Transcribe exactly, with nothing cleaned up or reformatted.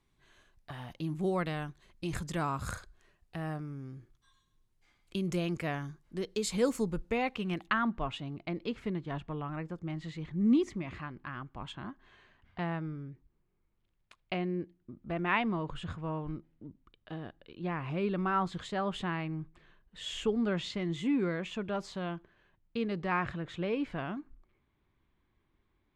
Uh, in woorden, in gedrag, um, in denken. Er is heel veel beperking en aanpassing. En ik vind het juist belangrijk dat mensen zich niet meer gaan aanpassen. Um, en bij mij mogen ze gewoon uh, ja, helemaal zichzelf zijn zonder censuur, zodat ze in het dagelijks leven